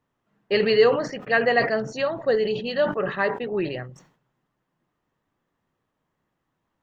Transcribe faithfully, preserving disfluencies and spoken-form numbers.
El video musical de la canción fue dirigido por Hype Williams.